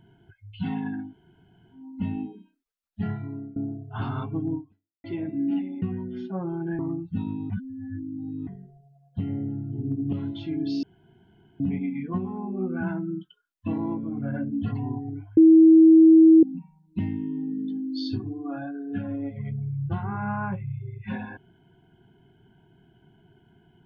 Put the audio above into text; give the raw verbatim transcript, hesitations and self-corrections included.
again. I will get me funny, but you see me over and over and over. So I lay my head